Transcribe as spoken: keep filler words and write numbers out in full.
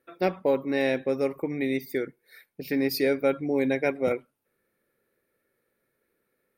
nabod neb oedd o'r cwmni neithiwr, felly nes i yfed mwy nag arfer.